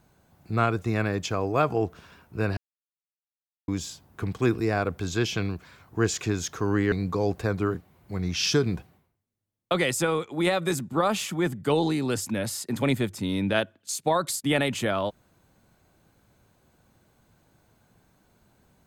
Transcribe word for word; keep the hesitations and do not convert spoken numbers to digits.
not at the N H L level, then who's completely out of position, risk his career in goaltender when he shouldn't. Okay, so we have this brush with goalielessness in twenty fifteen that sparks the N H L.